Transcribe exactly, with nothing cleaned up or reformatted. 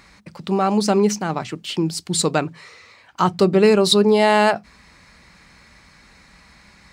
jako tu mámu zaměstnáváš určitým způsobem. A to byly rozhodně